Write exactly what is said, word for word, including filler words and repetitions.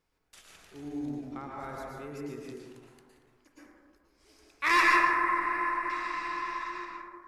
Uh, Papas Biscuits.